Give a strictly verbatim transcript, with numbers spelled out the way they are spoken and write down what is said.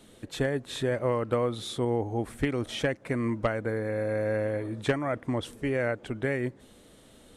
The church uh, or those who, who feel shaken by the general atmosphere today